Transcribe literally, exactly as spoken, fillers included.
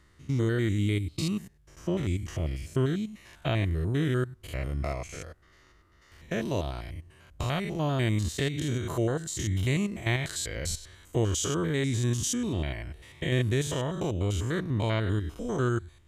May eighteenth, twenty twenty-three, I'm a rear Catamouser. Headline: Pipelines exit courts to gain access for surveys in Siouxland, and this article was written by reporter